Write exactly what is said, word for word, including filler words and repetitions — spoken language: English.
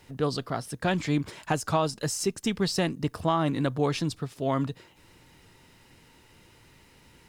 bills across the country has caused a sixty percent decline in abortions performed